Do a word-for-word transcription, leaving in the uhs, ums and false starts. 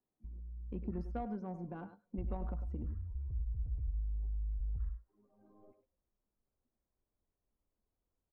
et que le sort de Zanzibar n'est pas encore scellé.